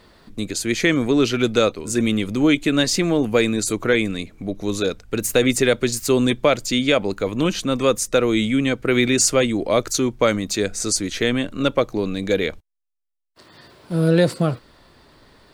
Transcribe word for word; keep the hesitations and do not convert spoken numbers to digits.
С вещами выложили дату, заменив двойки на символ войны с Украиной – букву «З». Представители оппозиционной партии «Яблоко» в ночь на двадцать второе июня провели свою акцию памяти со свечами на Поклонной горе. Лев Марк.